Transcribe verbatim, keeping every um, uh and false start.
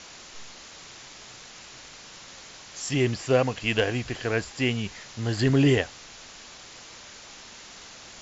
Семь самых ядовитых растений на Земле.